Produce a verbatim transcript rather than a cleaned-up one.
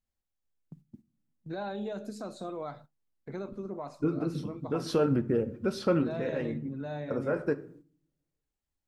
لا، هي تسأل سؤال واحد. انت كده بتضرب ده عصفور- ده عصفورين ده بحجر. السؤال بتاعي، ده السؤال لا يا بتاعي. نجم، لا يا انا نجم. سالتك.